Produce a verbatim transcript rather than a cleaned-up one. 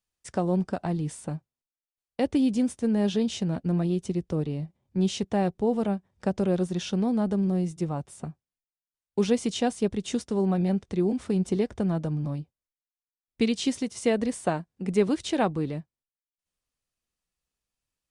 Колонка Алиса. Это единственная женщина на моей территории, не считая повара, которой разрешено надо мной издеваться. Уже сейчас я предчувствовал момент триумфа интеллекта надо мной. Перечислить все адреса, где вы вчера были?